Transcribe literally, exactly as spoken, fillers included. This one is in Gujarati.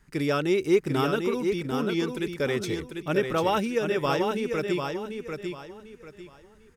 ક્રિયાને એક નાનકડું ટીપું નિયંત્રિત કરે છે અને પ્રવાહી અને વાયુની પ્રતિક્રિયા